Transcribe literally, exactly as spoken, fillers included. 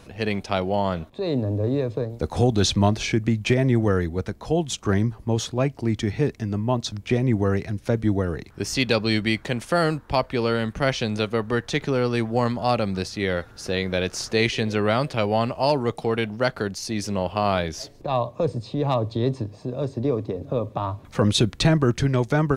hitting Taiwan. The coldest month should be January, with a cold stream most likely to hit in the months of January and February. The C W B confirmed popular impressions of a particularly warm autumn this year, saying that its stations around Taiwan all recorded record seasonal highs. From September to November,